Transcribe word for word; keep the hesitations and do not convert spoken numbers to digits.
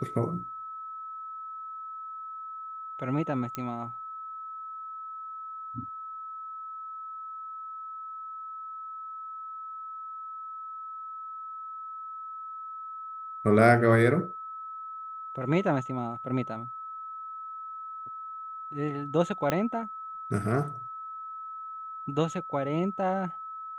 Por favor. Permítame, estimado. Hola, caballero. Permítame, estimado. Permítame. El doce cuarenta, Ajá. doce cuarenta.